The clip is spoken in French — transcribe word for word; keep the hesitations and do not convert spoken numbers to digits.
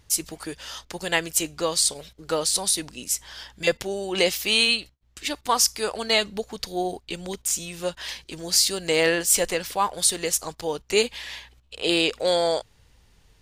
c'est pour que pour qu'une amitié garçon garçon se brise. Mais pour les filles, je pense qu'on est beaucoup trop émotive, émotionnelle. Certaines fois, on se laisse emporter et on